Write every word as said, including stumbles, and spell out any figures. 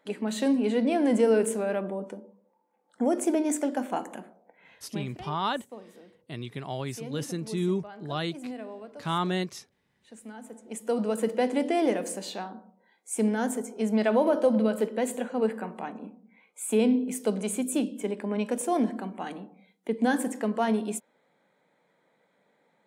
Таких машин ежедневно делают свою работу. Вот тебе несколько фактов. Steam Pod, and you can always listen to, like, comment. шестнадцать из топ двадцать пять ритейлеров США, семнадцать из мирового топ двадцать пять страховых компаний, семь из топ десять телекоммуникационных компаний, пятнадцать компаний из